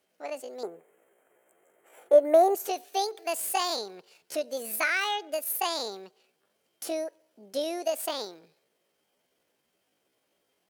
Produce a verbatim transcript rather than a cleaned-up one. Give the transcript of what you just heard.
What does it mean? It means to think the same, to desire the same, to do the same.